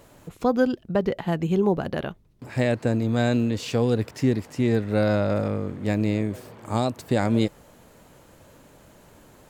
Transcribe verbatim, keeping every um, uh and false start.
وفضل بدء هذه المبادرة. حقيقة إيمان الشعور كتير كتير يعني عاطفي عميق.